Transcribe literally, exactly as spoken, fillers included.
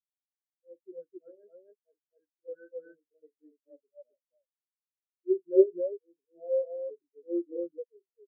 Please note, note,